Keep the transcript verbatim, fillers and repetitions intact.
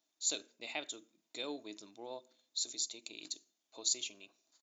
so they have to go with the more sophisticated positioning.